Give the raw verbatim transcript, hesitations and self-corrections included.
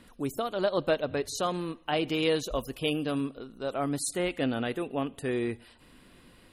We thought a little bit about some ideas of the kingdom that are mistaken, and I don't want to